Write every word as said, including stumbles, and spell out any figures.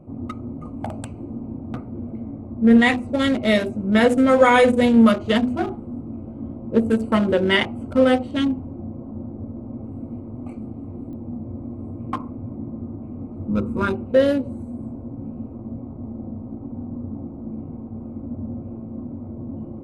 The next one is Mesmerizing Magenta. This is from the Max collection. Looks like this.